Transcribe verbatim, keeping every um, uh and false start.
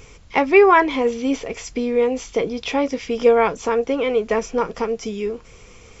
Everyone has this experience that you try to figure out something and it does not come to you.